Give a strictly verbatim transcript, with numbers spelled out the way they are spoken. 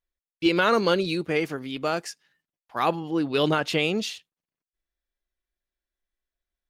the amount of money you pay for V-Bucks probably will not change.